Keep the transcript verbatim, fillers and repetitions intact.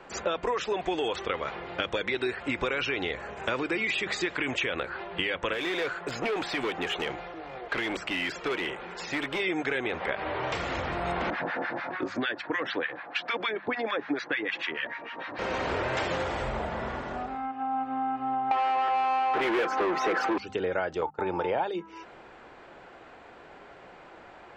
О прошлом полуострова, о победах и поражениях, о выдающихся крымчанах и о параллелях с днем сегодняшним. Крымские истории с Сергеем Громенко. Знать прошлое, чтобы понимать настоящее. Приветствую всех слушателей радио Крым Реалий.